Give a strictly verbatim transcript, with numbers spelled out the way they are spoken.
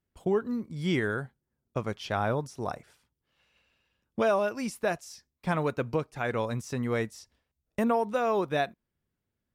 important year of a child's life. Well, at least that's kind of what the book title insinuates. And although that